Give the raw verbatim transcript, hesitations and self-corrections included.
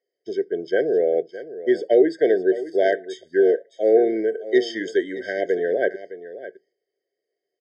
in general, general is always going to reflect your own issues that you have in your life.